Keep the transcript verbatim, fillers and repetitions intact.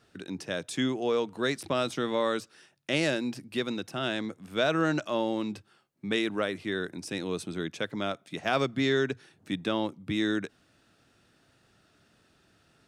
and Tattoo Oil, great sponsor of ours, and given the time, veteran-owned, made right here in Saint Louis, Missouri. Check them out. If you have a beard, if you don't, beard